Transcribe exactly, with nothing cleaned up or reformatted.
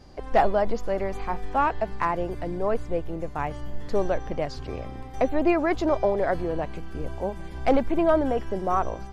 that legislators have thought of adding a noise-making device to alert pedestrians. If you're the original owner of your electric vehicle, and depending on the makes and models,